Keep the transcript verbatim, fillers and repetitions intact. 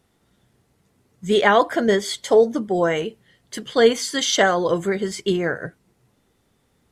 The alchemist told the boy to place the shell over his ear.